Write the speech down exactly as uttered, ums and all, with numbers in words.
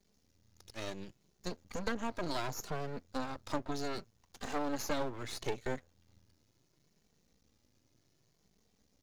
And th- did that happen last time uh, Punk was in Hell in a Cell versus Taker?